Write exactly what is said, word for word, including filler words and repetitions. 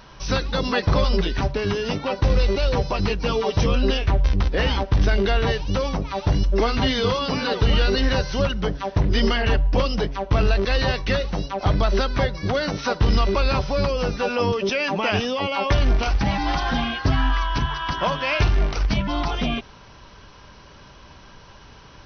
Sácame conde, te dedico al pobreteo pa' que te abochorne. Ey, sangaletón, ¿cuándo y dónde? Tú ya ni resuelve, ni me responde. ¿Pa' la calle a qué? A pasar vergüenza. Tú no apagas fuego desde los ochenta. Marido a la venta. Ok.